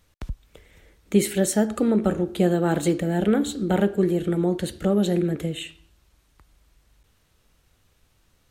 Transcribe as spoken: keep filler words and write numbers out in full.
Disfressat com a parroquià de bars i tavernes, va recollir-ne moltes proves ell mateix.